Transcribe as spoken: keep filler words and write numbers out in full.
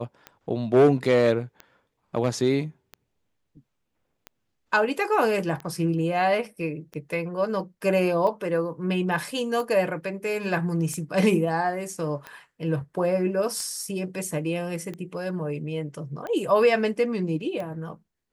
un búnker, algo así. Ahorita con las posibilidades que, que tengo, no creo, pero me imagino que de repente en las municipalidades o en los pueblos sí empezarían ese tipo de movimientos, ¿no? Y obviamente me uniría, ¿no?